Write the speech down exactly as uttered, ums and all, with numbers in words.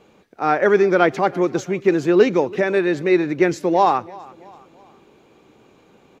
Uh, everything that I talked about this weekend is illegal. Canada has made it against the law.